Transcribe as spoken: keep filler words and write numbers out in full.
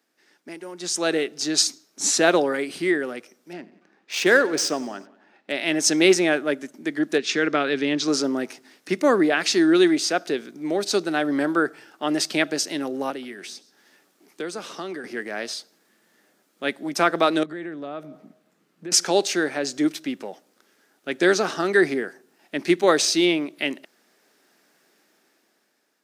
Man, don't just let it just settle right here. Like, man, share it with someone. And it's amazing, like the, the group that shared about evangelism, like people are re- actually really receptive, more so than I remember on this campus in a lot of years. There's a hunger here, guys. Like we talk about no greater love. This culture has duped people. Like there's a hunger here. And people are seeing, and